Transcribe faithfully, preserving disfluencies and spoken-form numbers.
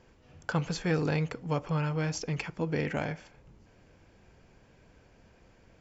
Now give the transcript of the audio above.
Compassvale Link, Wapona West and Keppel Bay Drive.